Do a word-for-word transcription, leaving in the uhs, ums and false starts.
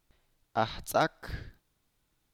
Ahtzak